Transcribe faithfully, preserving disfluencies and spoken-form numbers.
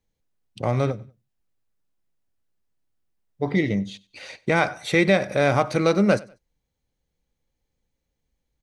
Anladım. Çok ilginç. Ya şeyde e, hatırladın da